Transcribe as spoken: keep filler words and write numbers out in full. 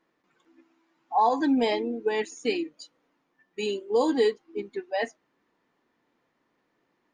All the men were saved, being loaded into West